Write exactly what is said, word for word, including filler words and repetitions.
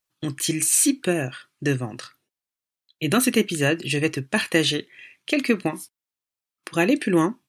ont-ils si peur de vendre? Et dans cet épisode, je vais te partager quelques points pour aller plus loin